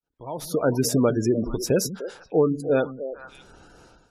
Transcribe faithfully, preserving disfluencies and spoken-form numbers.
brauchst du einen systematisierten Prozess und äh,